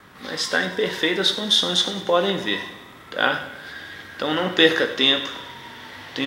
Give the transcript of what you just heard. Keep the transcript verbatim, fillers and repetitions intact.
mas está em perfeitas condições, como podem ver, tá? Então não perca tempo,